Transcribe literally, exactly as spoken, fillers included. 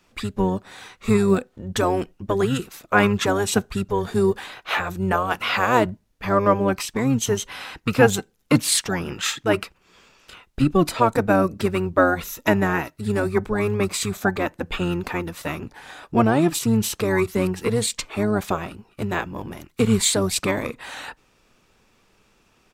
people who don't believe. I'm jealous of people who have not had paranormal experiences because it's strange. Like, people talk about giving birth and that, you know, your brain makes you forget the pain kind of thing. When I have seen scary things, it is terrifying in that moment. It is so scary.